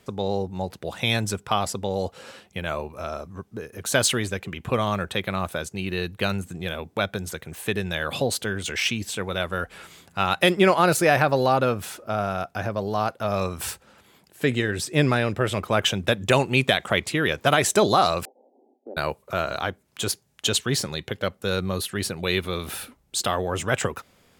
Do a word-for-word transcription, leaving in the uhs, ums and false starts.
multiple hands if possible, you know, uh, accessories that can be put on or taken off as needed, guns, you know, weapons that can fit in their holsters or sheaths or whatever. Uh, and, you know, honestly, I have a lot of, uh, I have a lot of figures in my own personal collection that don't meet that criteria that I still love. You know, uh, I just, just recently picked up the most recent wave of Star Wars retro